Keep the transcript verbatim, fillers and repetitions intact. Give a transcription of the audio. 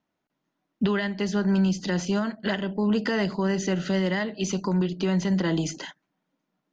Durante su administración, la república dejó de ser federal y se convirtió en centralista.